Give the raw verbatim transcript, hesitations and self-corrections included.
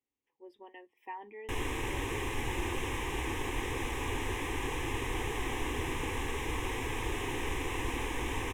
was one of founders